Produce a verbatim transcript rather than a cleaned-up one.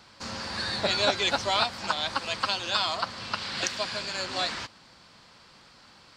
And then I get a craft knife and I cut it out. It's like I'm gonna like